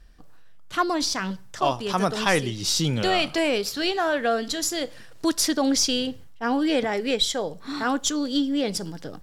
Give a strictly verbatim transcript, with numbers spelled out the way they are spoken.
他们想特别的东西、哦、他们太理性了，对对，所以呢人就是不吃东西，然后越来越瘦，然后住医院什么的。